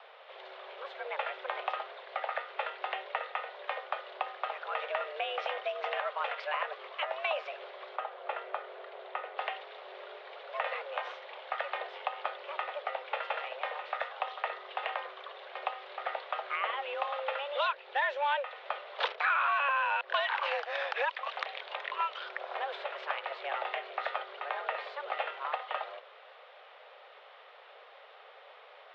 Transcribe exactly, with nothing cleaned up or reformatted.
Must remember it for later. We're going to do amazing things in the robotics lab. Amazing! Now, Agnes, kittens, can't get them Pennsylvania exercise. Have your mini... Look! There's one! Most of the scientists here are British, but only some of them are evil.